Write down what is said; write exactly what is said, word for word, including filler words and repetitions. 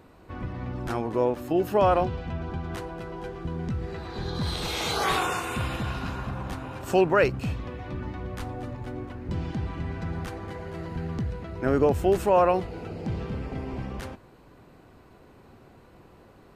Now we'll go full throttle. Full brake. Now we go full throttle.